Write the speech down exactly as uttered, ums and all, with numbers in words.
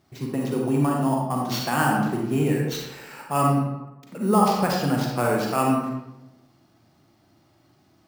Some things that we might not understand for years. Um, last question, I suppose. Um,